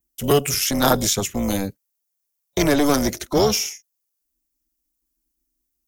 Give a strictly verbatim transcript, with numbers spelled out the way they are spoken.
στην πρώτη σου συνάντηση, ας πούμε, είναι λίγο ενδεικτικός.